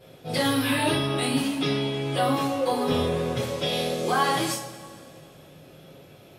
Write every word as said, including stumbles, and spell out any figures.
Don't hurt me no more. What is